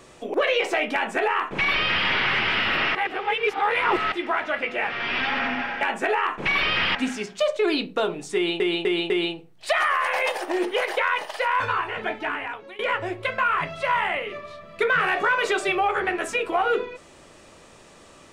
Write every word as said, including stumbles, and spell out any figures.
What do you say, Godzilla? The project again. Godzilla! This is just a wee bouncy thing, thing, thing. Change! You can't jam on him, a guy out, will ya? Come on, change! Come on, I promise you'll see more of him in the sequel!